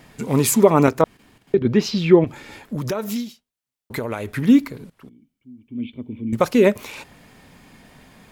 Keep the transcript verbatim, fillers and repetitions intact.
On est souvent en attente de décisions ou d'avis au cœur de la République, tout, tout, tout magistrat confondu du parquet, hein,